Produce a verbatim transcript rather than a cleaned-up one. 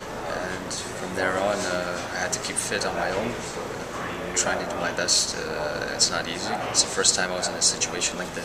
And from there on, uh, I had to keep fit on my own, uh, trying to do my best. Uh, it's not easy. It's the first time I was in a situation like this.